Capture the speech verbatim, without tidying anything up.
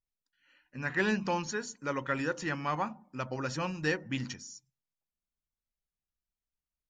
En aquel entonces, la localidad se llamaba la población de Vilches.